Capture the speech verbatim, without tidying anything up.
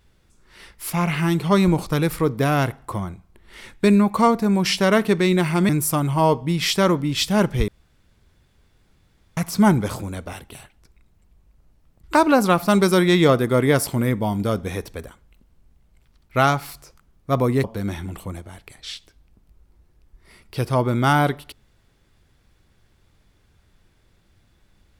فرهنگ‌های مختلف رو درک کن. به نکات مشترک بین همه انسان‌ها بیشتر و بیشتر پی حتما به خونه برگرد. قبل از رفتن بذار یه یادگاری از خونه بامداد بهت بدم. رفت و با یک به مهمون خونه برگشت. کتاب مرگ